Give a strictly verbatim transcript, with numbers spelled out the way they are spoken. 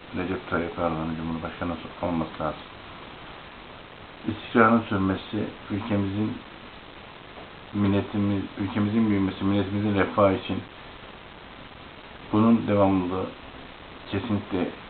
Recep Tayyip Erdoğan'ın Cumhurbaşkanı olması lazım. İstikrarın sürmesi, ülkemizin milletimiz, ülkemizin büyümesi, milletimizin refahı için bunun devamlılığı kesinlikle